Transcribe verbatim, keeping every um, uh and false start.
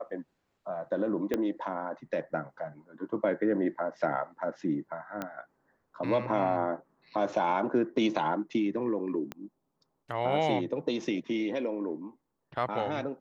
ก็เป็นแต่ละหลุมจะมีพาที่แตกต่างกันโดยทั่วไปก็จะมีพาสามพาสี่พาห้าคำว่าพาพาสามคือตีสามทีต้องลงหลุมพาสี่ต้องตีสี่ทีให้ลงหลุมพาห้าต้อง